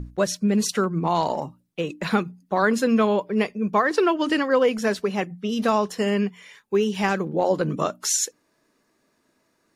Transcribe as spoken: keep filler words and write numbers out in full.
Westminster Mall. A, um, Barnes and Noble, Barnes and Noble didn't really exist. We had B. Dalton. We had Walden Books.